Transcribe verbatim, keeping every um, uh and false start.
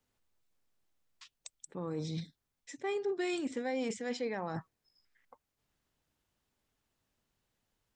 Pode. Você tá indo bem, você vai, você vai chegar lá.